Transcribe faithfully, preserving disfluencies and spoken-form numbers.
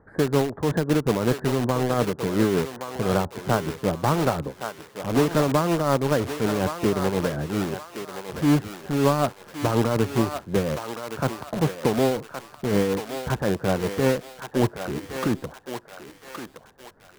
セゾン、当社グループマネックセゾンバンガードというこのラップサービスはバンガード、アメリカのバンガードが一緒にやっているものであり、品質はバンガード品質で、かつコストも、えー、他社に比べて大きく低いと。